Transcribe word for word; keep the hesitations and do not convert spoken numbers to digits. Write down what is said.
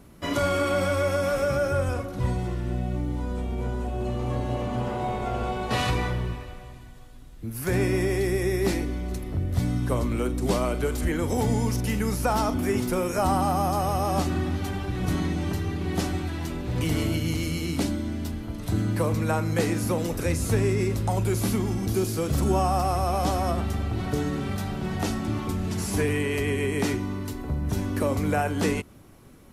V comme le toit de tuiles rouges qui nous abritera. I comme la maison dressée en dessous de ce toit. C comme l'allée